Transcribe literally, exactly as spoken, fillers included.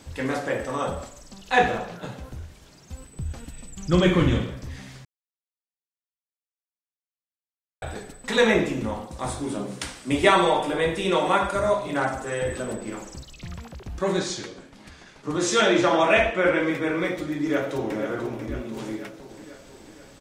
Che mi aspettano, eh? Eh già. Nome e cognome. Clementino, ah scusami, mi chiamo Clementino Maccaro, in arte Clementino. Professione. Professione diciamo rapper e mi permetto di dire attore, per un attore.